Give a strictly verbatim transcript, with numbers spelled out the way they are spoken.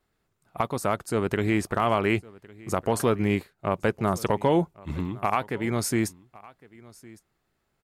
ako sa akciové trhy správali za posledných pätnásť rokov mm-hmm. a aké výnosy